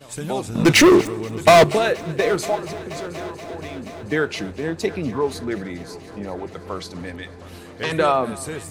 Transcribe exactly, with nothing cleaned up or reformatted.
the truth. Uh, but as far as they're concerned, they're reporting their truth. They're taking gross liberties, you know, with the First Amendment. And um,